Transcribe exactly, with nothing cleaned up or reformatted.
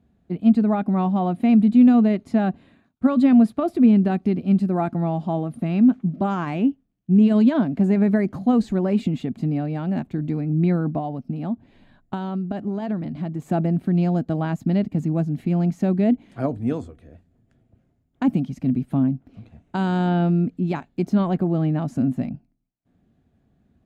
into the Rock and Roll Hall of Fame. Did you know that uh, Pearl Jam was supposed to be inducted into the Rock and Roll Hall of Fame by Neil Young, because they have a very close relationship to Neil Young after doing Mirror Ball with Neil. Um, but Letterman had to sub in for Neil at the last minute because he wasn't feeling so good. I hope Neil's okay. I think he's going to be fine. Okay. Um, yeah, it's not like a Willie Nelson thing.